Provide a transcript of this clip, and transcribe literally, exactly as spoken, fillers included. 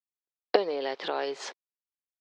Önéletrajz.